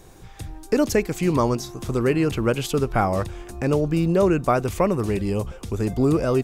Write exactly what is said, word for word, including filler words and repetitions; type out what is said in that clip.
It'll take a few moments for the radio to register the power, and it will be noted by the front of the radio with a blue L E